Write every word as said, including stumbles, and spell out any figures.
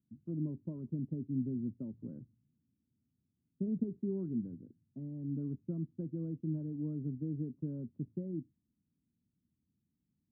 for the most part, with him taking visits elsewhere. Then he takes the Oregon visit, and there was some speculation that it was a visit to, to stay